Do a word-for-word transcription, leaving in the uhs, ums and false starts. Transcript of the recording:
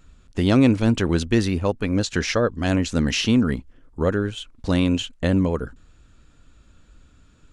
The young inventor was busy helping Mister Sharp manage the machinery, rudders, planes, and motor.